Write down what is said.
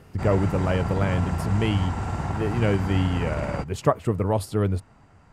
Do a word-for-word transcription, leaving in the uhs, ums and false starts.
to go with the lay of the land. And to me, the, you know, the uh, the structure of the roster and the